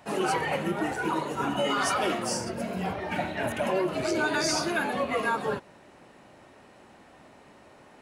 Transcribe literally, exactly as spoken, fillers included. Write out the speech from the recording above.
Namibia is bigger than the United States. After all these things.